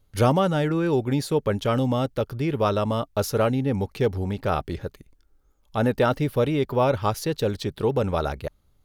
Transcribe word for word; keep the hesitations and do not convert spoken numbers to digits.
રામાનાયડુએ ઓગણીસો પંચાણુમાં તકદીરવાલામાં અસરાનીને મુખ્ય ભૂમિકા આપી હતી અને ત્યાંથી ફરી એકવાર હાસ્ય ચલચિત્રો બનવા લાગ્યા.